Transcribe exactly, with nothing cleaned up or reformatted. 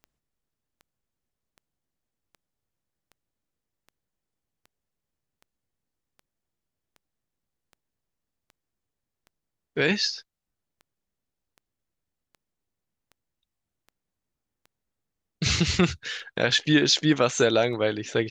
Echt? Ja, Spiel, Spiel war sehr langweilig, sag ich.